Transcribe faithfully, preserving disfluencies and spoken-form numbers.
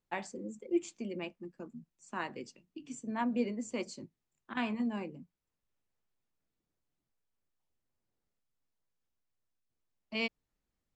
derseniz de üç dilim ekmek alın sadece. İkisinden birini seçin. Aynen öyle.